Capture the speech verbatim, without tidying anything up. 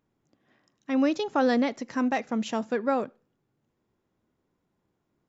I'm waiting for Lanette to come back from Shelford Road